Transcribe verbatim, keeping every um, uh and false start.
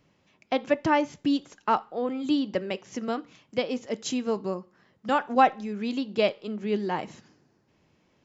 advertised speeds are only the maximum that is achievable not what you really get in real life